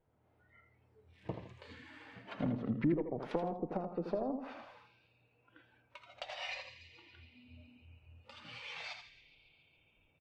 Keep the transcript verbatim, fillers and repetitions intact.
And it's a beautiful froth to top this off.